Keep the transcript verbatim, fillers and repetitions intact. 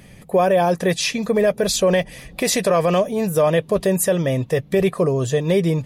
evacuare altre cinquemila persone che si trovano in zone potenzialmente pericolose nei din-